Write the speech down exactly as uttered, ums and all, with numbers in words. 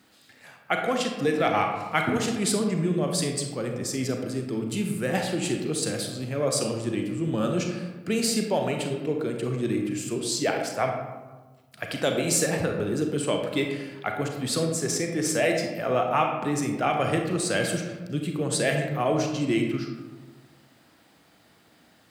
A Constitu... Letra A. A Constituição de mil novecentos e quarenta e seis apresentou diversos retrocessos em relação aos direitos humanos, principalmente no tocante aos direitos sociais, tá? Aqui está bem certa, beleza, pessoal? Porque a Constituição de sessenta e sete, ela apresentava retrocessos no que concerne aos direitos